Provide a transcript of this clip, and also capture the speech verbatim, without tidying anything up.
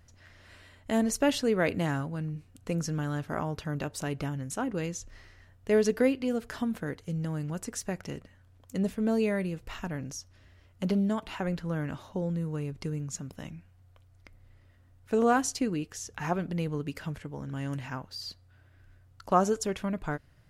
And especially right now, when things in my life are all turned upside down and sideways, there is a great deal of comfort in knowing what's expected, in the familiarity of patterns, and in not having to learn a whole new way of doing something. For the last two weeks, I haven't been able to be comfortable in my own house. Closets are torn apart,